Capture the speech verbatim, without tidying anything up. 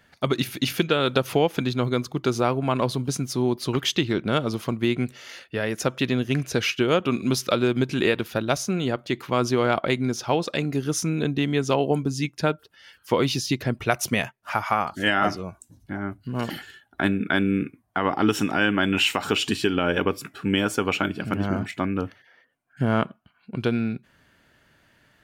Aber ich, ich finde da, davor finde ich noch ganz gut, dass Saruman auch so ein bisschen so zurückstichelt, ne? Also von wegen, ja, jetzt habt ihr den Ring zerstört und müsst alle Mittelerde verlassen. Ihr habt hier quasi euer eigenes Haus eingerissen, in dem ihr Sauron besiegt habt. Für euch ist hier kein Platz mehr. Haha. Ja. Also, ja. ja. Ein, ein, aber alles in allem eine schwache Stichelei. Aber zu mehr ist er wahrscheinlich einfach ja. nicht mehr imstande. Ja. Und dann